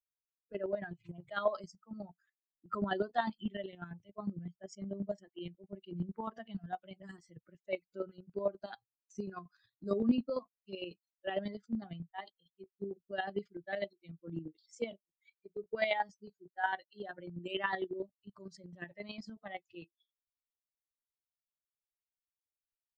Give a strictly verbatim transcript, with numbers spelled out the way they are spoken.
pero bueno, al fin y al cabo, eso es como, como algo tan irrelevante cuando uno está haciendo un pasatiempo, porque no importa que no lo aprendas a hacer perfecto, no importa, sino lo único que realmente es fundamental es que tú puedas disfrutar de tu tiempo libre, ¿cierto? Que tú puedas disfrutar y aprender algo y concentrarte en eso para que